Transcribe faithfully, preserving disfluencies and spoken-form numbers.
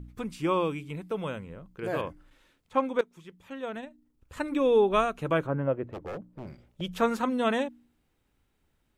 깊은 지역이긴 했던 모양이에요. 그래서 네. 천구백구십팔 년에 판교가 개발 가능하게 되고 음. 이천삼 년에